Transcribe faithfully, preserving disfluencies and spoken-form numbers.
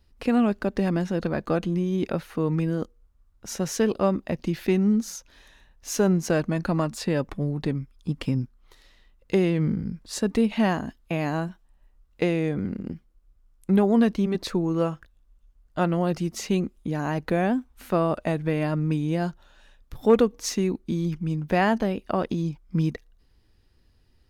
Kender du ikke godt det her med, så det var godt lige at få mindet sig selv om, at de findes, sådan så at man kommer til at bruge dem igen. Øhm, så det her er øhm, nogle af de metoder og nogle af de ting, jeg gør for at være mere produktiv i min hverdag og i mit